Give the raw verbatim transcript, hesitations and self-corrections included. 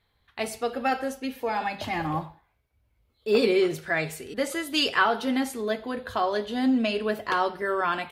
I spoke about this before on my channel. It is pricey. This is the Algenist Liquid Collagen made with L-guronic